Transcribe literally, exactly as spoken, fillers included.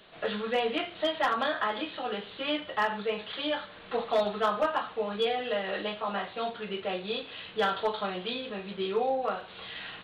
je vous invite sincèrement à aller sur le site, à vous inscrire pour qu'on vous envoie par courriel euh, l'information plus détaillée. Il y a entre autres un livre, une vidéo. Euh,